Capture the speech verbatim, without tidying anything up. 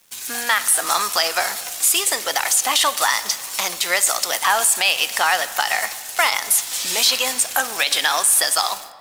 Maximum flavor, seasoned with our special blend and drizzled with house-made garlic butter. Brands, Michigan's original sizzle.